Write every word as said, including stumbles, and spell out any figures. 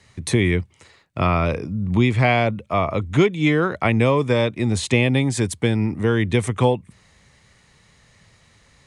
to you. Uh, we've had uh, a good year. I know that in the standings it's been very difficult